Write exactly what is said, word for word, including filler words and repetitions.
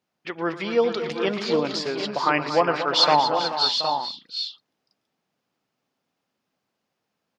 It revealed the influences behind one of her songs.